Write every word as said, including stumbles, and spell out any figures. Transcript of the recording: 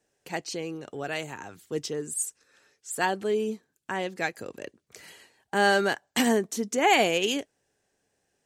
catching what I have, which is, sadly, I have got COVID. Um, today,